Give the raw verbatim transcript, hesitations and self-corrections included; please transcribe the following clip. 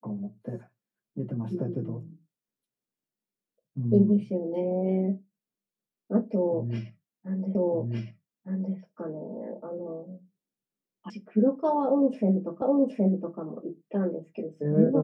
思って見てましたけど。うん、いいですよね。あと、うん、なんでしょう、うん、なんですかね、あの、私、黒川温泉とか、温泉とかも行ったんですけど、それは